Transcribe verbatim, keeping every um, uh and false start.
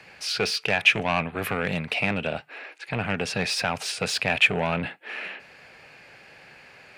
Saskatchewan River in Canada. It's kind of hard to say South Saskatchewan.